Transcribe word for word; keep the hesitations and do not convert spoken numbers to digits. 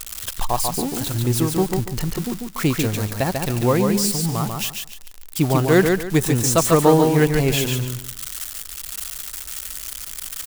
It's possible that a miserable, contemptible creature like that can worry me so much? He wondered with insufferable irritation.